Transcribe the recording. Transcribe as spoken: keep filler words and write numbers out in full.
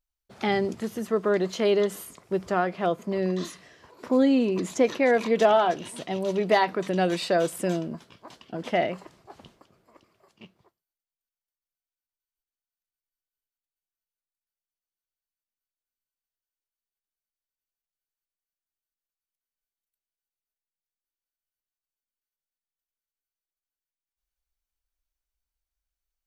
And this is Roberta Chadas with Dog Health News. Please take care of your dogs, and we'll be back with another show soon. Okay.